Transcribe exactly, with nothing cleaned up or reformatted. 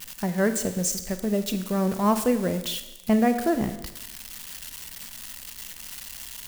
I heard, said Missus Pepper, that you'd grown awfully rich, and I couldn't.